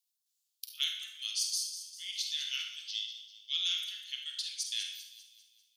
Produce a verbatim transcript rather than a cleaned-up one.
Blackburn Busts reached their apogee well after Pemberton's death.